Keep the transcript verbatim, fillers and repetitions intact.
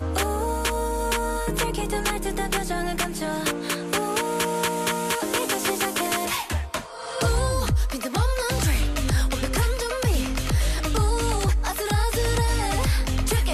오, 들키듯 말 듯한 표정을 감춰. 오, 이제 시작해. 오, 빈틈없는 dream. 완벽한 준비. 오, 아슬아슬해.